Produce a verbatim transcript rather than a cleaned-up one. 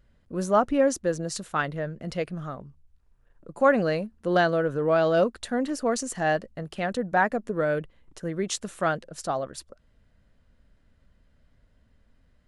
It was Lapierre's business to find him and take him home. Accordingly, the landlord of the Royal Oak turned his horse's head and cantered back up the road till he reached the front of Stolliver's place.